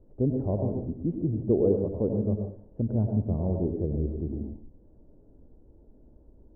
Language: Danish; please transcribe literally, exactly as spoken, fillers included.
Den topper i den sidste historie fra Krøniker, som Carsten Faro læser i næste uge.